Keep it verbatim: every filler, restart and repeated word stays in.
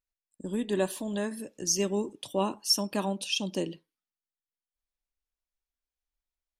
Rue de la Font Neuve, zéro trois, cent quarante Chantelle